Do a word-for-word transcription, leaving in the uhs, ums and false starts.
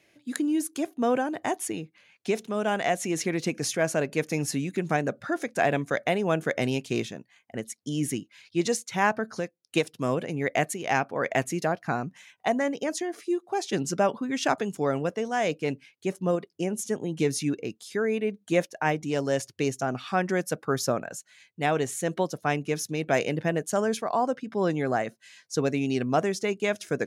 you can use gift mode on Etsy. Gift mode on Etsy is here to take the stress out of gifting so you can find the perfect item for anyone for any occasion. And it's easy. You just tap or click gift mode in your Etsy app or Etsy dot com and then answer a few questions about who you're shopping for and what they like. And gift mode instantly gives you a curated gift idea list based on hundreds of personas. Now it is simple to find gifts made by independent sellers for all the people in your life. So whether you need a Mother's Day gift for the